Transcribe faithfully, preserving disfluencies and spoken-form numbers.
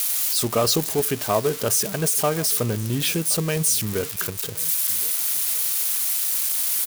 Sogar so profitabel, dass sie eines Tages von der Nische zum Mainstream werden könnte.